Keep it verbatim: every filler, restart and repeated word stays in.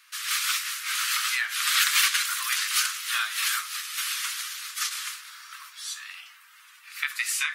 Yeah, I believe it too. Yeah, you do. Let's see. fifty-six.